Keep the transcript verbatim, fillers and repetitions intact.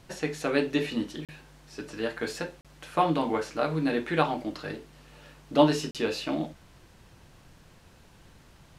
c'est que ça va être définitif. C'est-à-dire que cette forme d'angoisse-là, vous n'allez plus la rencontrer dans des situations